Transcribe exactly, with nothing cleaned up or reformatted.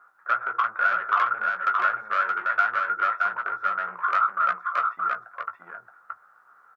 Dafür konnte eine Kong in einer vergleichsweise kleinen Besatzung große Mengen Frachten transportieren.